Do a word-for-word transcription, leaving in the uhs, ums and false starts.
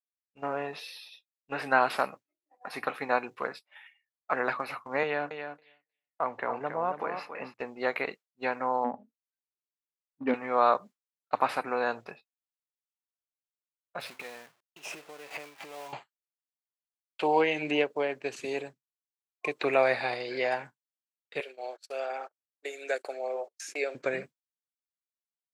no es, no es nada sano. Así que al final, pues, hablé las cosas con ella, ella, aunque aún la amaba, pues, entendía que ya no, yo no iba a, a pasar lo de antes. Así que, Y si, por ejemplo, tú hoy en día puedes decir que tú la ves a ella hermosa, linda como siempre,